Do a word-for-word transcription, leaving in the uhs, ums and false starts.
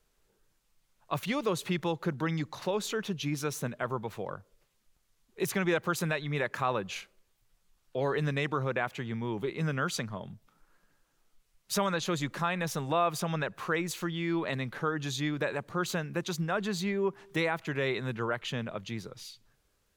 A few of those people could bring you closer to Jesus than ever before. It's going to be that person that you meet at college or in the neighborhood after you move, in the nursing home. Someone that shows you kindness and love, someone that prays for you and encourages you, that, that person that just nudges you day after day in the direction of Jesus.